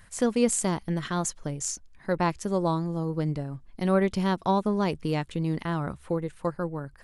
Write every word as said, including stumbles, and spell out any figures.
Sylvia sat in the houseplace, her back to the long, low window, in order to have all the light the afternoon hour afforded for her work.